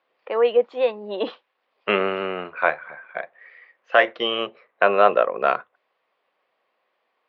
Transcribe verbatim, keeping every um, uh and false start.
給我一个建議。うーん、はいはいはい。最近、あの、なんだろうな。